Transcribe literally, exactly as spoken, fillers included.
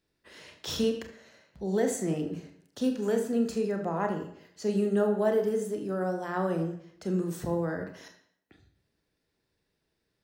Keep listening. Keep listening to your body so you know what it is that you're allowing to move forward.